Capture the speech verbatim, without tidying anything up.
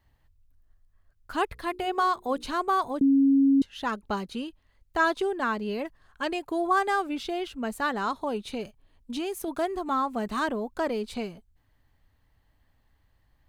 ખટખટેમાં ઓછામાં ઓછા શાકભાજી, તાજું નારિયેળ અને ગોવાના વિશેષ મસાલા હોય છે જે સુગંધમાં વધારો કરે છે.